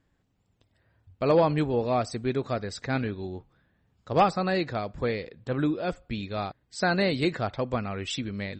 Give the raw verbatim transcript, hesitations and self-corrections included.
ပလောဝမြို့ပေါ်ကစစ်ပေးဒုက္ခသည်စခန်းတွေကိုကမ္ဘာ့စားနပ်ရိက္ခာအဖွဲ့ W F P ကဆန်နဲ့ရိက္ခာထောက်ပံ့တာတွေရှိပေမဲ့